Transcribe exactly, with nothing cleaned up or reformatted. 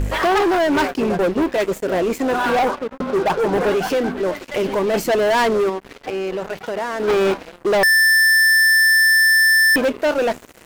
Todo lo demás que involucra que se realicen actividades turísticas, como por ejemplo el comercio aledaño, eh, los restaurantes, los directa relación